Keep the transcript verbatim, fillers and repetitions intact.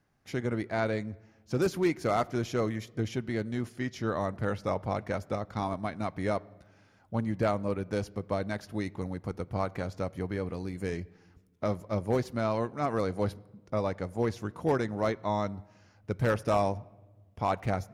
Actually going to be adding, so this week, so after the show, you sh- there should be a new feature on peristyle podcast dot com. It might not be up when you downloaded this, but by next week when we put the podcast up, you'll be able to leave a a, a voicemail, or not really a voice, uh, like a voice recording right on the Peristyle Podcast